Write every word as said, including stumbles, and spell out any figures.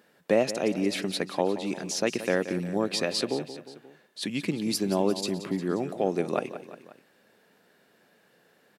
best ideas from psychology and psychotherapy more accessible, so you can use the knowledge to improve your own quality of life.